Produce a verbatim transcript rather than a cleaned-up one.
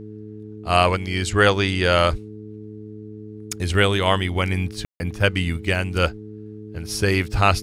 uh, when the Israeli uh, Israeli army went into Entebbe, Uganda, and saved hostage